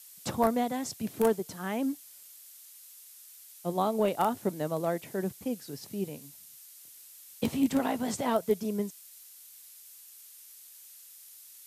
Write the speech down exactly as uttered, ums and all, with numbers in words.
torment us before the time? A long way off from them, a large herd of pigs was feeding. If you drive us out, the demons